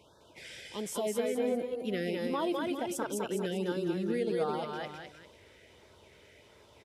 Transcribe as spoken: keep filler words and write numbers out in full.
And so, and so then, then, you know, you, know, you might even pick up something that you know that you really like,